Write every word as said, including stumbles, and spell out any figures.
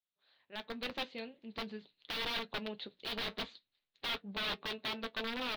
la conversación, entonces te agradezco mucho y ya pues te voy contando cómo va